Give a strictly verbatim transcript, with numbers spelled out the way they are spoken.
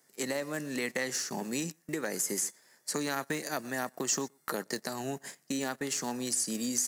Eleven latest Xiaomi devices. सो यहाँ पे अब मैं आपको शो कर देता हूँ कि यहाँ पे Xiaomi सीरीज़